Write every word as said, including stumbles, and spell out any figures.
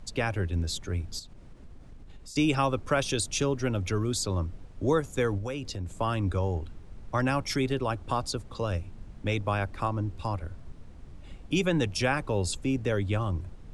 scattered in the streets. See how the precious children of Jerusalem, worth their weight in fine gold, are now treated like pots of clay made by a common potter. Even the jackals feed their young,